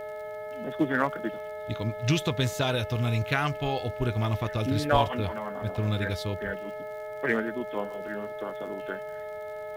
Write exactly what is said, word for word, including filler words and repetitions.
Scusi, non ho capito. Dico, giusto pensare a tornare in campo oppure come hanno fatto altri no, sport, no, no, no, mettere no, una riga sopra? Prima di tutto, prima di tutto la salute.